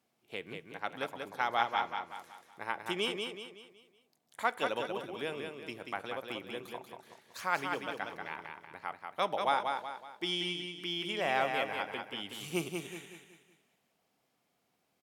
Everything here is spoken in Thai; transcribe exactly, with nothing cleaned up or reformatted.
เห็นนะครับเรื่องของคุณค่าว่านะฮะทีนี้ถ้าเกิดเราพูดถึงเรื่องปีถัดไปเขาเรียกว่าปีเรื่องของค่านิยมในการทำงานนะครับก็บอกว่าปีปีที่แล้วเนี่ยนะครับเป็นปีที่